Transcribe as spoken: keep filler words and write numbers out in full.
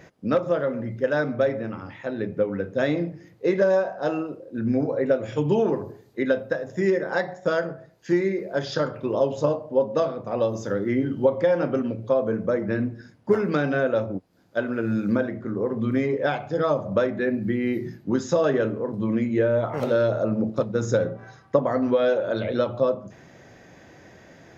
نظرا لكلام بايدن عن حل الدولتين إلى المو... إلى الحضور، إلى التأثير أكثر في الشرق الأوسط والضغط على إسرائيل. وكان بالمقابل بايدن كل ما ناله الملك الأردني اعتراف بايدن بوصاية الأردنية على المقدسات طبعا والعلاقات